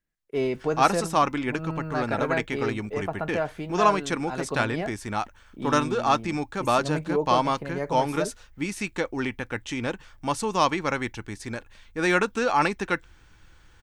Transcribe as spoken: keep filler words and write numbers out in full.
அரசு சார்பில் எடுக்கப்பட்டுள்ள நடவடிக்கைகளையும் குறிப்பிட்டு முதலமைச்சர் மு க ஸ்டாலின் பேசினார். தொடர்ந்து அதிமுக, பாஜக, பாமக, காங்கிரஸ், விசிக உள்ளிட்ட கட்சியினர் மசோதாவை வரவேற்று பேசினர். இதையடுத்து அனைத்து கட்சி